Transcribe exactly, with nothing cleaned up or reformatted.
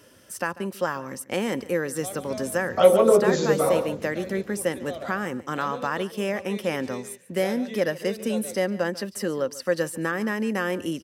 stopping flowers, and irresistible desserts. Start by saving thirty-three percent with Prime on all body care and candles. Then get a fifteen stem bunch of tulips for just nine ninety-nine each.